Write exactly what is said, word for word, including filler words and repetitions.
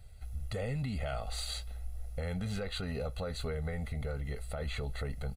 Dandy House. And this is actually a place where men can go to get facial treatment.